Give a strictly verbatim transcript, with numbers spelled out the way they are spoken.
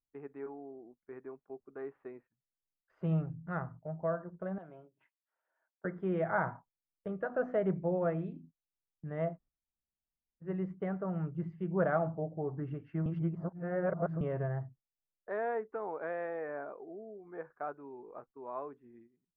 perdeu, perdeu um pouco da essência. Sim, ah, concordo plenamente. Porque, ah, tem tanta série boa aí, né? Eles tentam desfigurar um pouco o objetivo de que era dinheiro, né? É, então, é, o mercado atual de